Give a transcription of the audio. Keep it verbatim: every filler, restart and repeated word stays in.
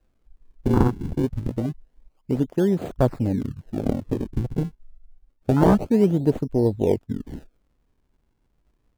was a curious specimen of the feeling for the people. The monster was a disciple of Loki's,